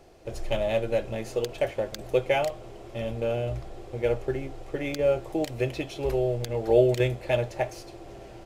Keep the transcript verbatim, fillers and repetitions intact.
That's kind of added that nice little texture. I can click out, and uh, we got a pretty, pretty uh, cool vintage little, you know, rolled ink kind of text.